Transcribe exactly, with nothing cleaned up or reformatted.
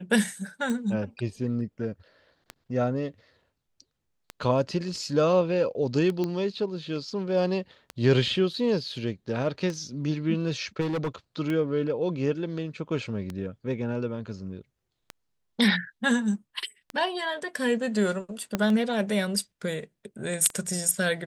Evet, kesinlikle. Yani katili, silahı ve odayı bulmaya çalışıyorsun ve hani yarışıyorsun ya sürekli. Herkes birbirine şüpheyle bakıp duruyor böyle. O gerilim benim çok hoşuma gidiyor. Ve genelde ben kazanıyorum. Ben genelde kaybediyorum çünkü ben herhalde yanlış bir e, strateji sergiliyorum.